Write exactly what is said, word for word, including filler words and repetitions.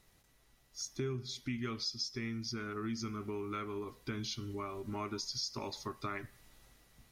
Still, Spiegel sustains a reasonable level of tension while Modesty stalls for time.